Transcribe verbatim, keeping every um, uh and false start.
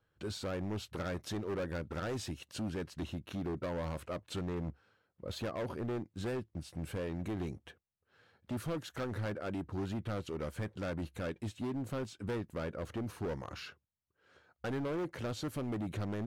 es sein muss, dreizehn oder gar dreißig zusätzliche Kilo dauerhaft abzunehmen, was ja auch in den seltensten Fällen gelingt. Die Volkskrankheit Adipositas oder Fettleibigkeit ist jedenfalls weltweit auf dem Vormarsch. Eine neue Klasse von Medikamenten